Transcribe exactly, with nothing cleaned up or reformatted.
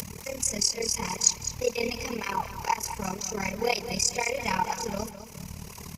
and sisters hatched. They didn't come out as frogs right away. They started out as little